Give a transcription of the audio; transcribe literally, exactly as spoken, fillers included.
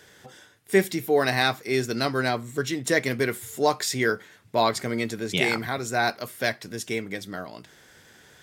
fifty-four and a half is the number. Now, Virginia Tech in a bit of flux here, Boggs, coming into this yeah. game. How does that affect this game against Maryland?